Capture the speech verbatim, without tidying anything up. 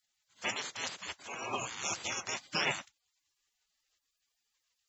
Finish this meeting or you'll feel this threat.